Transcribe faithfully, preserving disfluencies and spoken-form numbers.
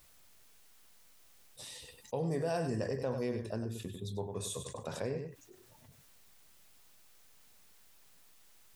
امي بقى اللي لقيتها وهي بتقلب في الفيسبوك بالصدفه، تخيل.